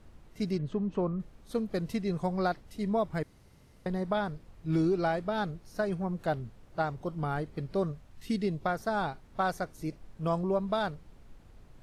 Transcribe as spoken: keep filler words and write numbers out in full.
ที่ดินชุมชนซึ่งเป็นที่ดินของรัฐที่มอบให้ภายในบ้านหรือหลายบ้านใช้ร่วมกันตามกฎหมายเป็นต้นที่ดินป่าซ่าป่าศักดิ์สิทธิ์หนองรวมบ้าน